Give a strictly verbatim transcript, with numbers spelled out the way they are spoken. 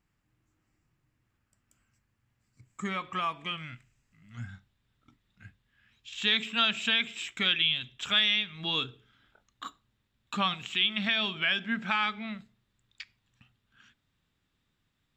Køreklokken seks nul seks kører linje tre mod Kongens Enghave, Valbyparken.